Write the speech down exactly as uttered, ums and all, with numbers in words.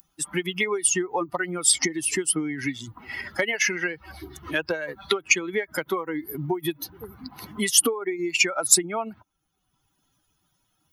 Справедливостью он пронес через всю свою жизнь. Конечно же, это тот человек, который будет историей еще оценен.